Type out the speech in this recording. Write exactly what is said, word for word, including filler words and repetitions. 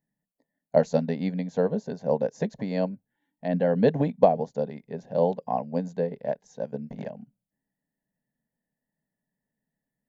Our Sunday evening service is held at six p m and our midweek Bible study is held on Wednesday at seven p m